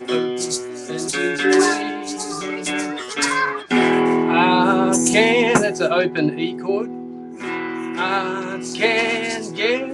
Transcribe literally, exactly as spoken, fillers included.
I can, that's an open E chord. I can get